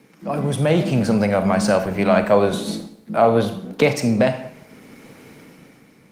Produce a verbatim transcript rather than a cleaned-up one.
I was making something of myself, if you like. I was, I was getting better.